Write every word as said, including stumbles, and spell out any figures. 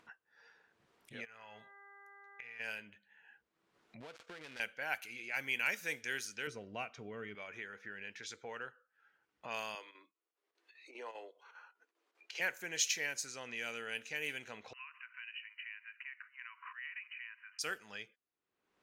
yep. you know, and what's bringing that back? I mean, I think there's there's a lot to worry about here if you're an Inter supporter. Um, you know, can't finish chances on the other end, can't even come close to finishing chances, can't, you know, creating chances, certainly.